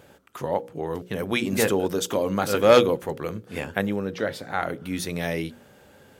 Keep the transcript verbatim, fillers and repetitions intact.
crop or a you know wheat in yeah. store that's got a massive ergot problem, yeah. and you want to dress it out using a